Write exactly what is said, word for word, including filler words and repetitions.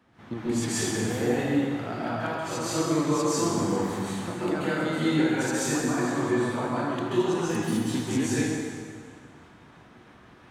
no que se refere à captação da informação. Então, quero aqui agradecer mais uma vez o trabalho de todas as equipes,